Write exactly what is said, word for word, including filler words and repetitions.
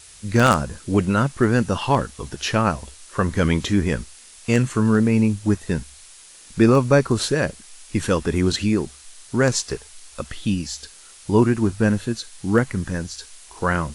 God would not prevent the heart of the child from coming to him and from remaining with him. Beloved by Cosette, he felt that he was healed, rested, appeased, loaded with benefits, recompensed, crowned.